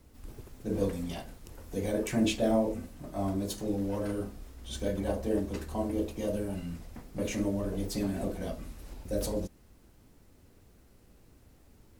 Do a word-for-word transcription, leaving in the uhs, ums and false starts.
the building yet. They got it trenched out. Um, it's full of water. Just got to get out there and put the conduit together and make sure no water gets in and hook it up. That's all.